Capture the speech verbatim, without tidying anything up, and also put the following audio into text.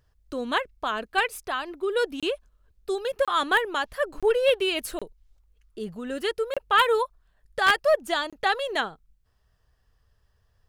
তোমার পার্কার স্টান্টগুলো দিয়ে তুমি তো আমার মাথা ঘুরিয়ে দিয়েছো! এগুলো যে তুমি পারো তা তো জানতামই না!